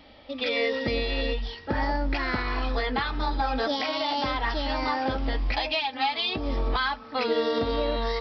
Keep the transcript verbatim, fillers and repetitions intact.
Kissy. Bye-bye. When I'm alone, a bit at night, I feel myself. Again, ready? My food.